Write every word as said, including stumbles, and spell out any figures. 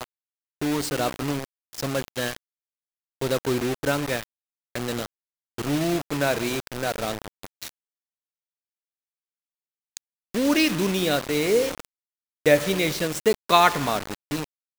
तो उस रब नूं समझदा है ਉਹਦਾ ਕੋਈ रूप रंग है। कहंदे ना रूप ना रीप ना रंग, पूरी दुनिया ते डेफिनेशंस ते काट मार दी।